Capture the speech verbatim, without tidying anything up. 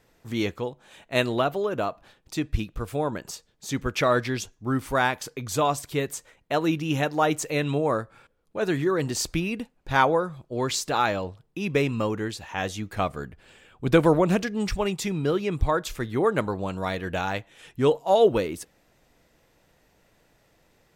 vehicle and level it up to peak performance. Superchargers, roof racks, exhaust kits, L E D headlights, and more. Whether you're into speed, power, or style, eBay Motors has you covered. With over one hundred twenty-two million parts for your number one ride or die, you'll always